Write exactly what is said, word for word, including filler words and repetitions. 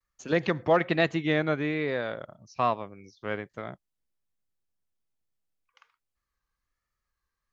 بس لينكن بارك انها تيجي هنا دي آه، صعبة بالنسبة لي. تمام.